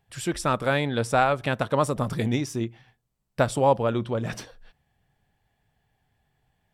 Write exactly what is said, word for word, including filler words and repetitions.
Tous ceux qui s'entraînent le savent. Quand tu recommences à t'entraîner, c'est t'asseoir pour aller aux toilettes.